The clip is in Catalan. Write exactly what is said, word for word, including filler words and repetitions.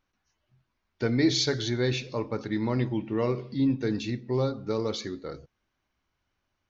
També s'exhibeix el patrimoni cultural intangible de la ciutat.